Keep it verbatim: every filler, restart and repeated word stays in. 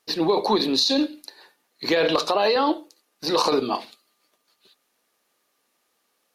n wakud-nsen gar leqraya d lxedma.